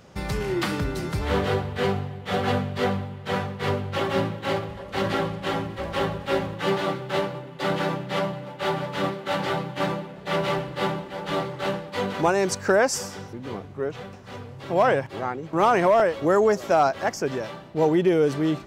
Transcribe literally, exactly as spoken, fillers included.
My name's Chris. How you doing, Chris? How are you? Ronnie. Ronnie, how are you? We're with uh, ExoJet. What we do is we